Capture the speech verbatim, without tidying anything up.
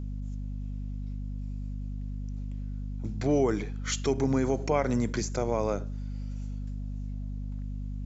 боль чтобы моего парня не приставала